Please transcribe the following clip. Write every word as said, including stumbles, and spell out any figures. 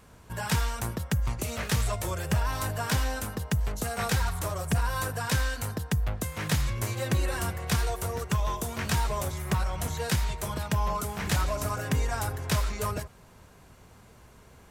این روزا پر دردم، چرا رفتارا تردن، دیگه میرم کلافه و داغون نباش، فراموشت میکنم آروم نباش. آره میرم تا خیالت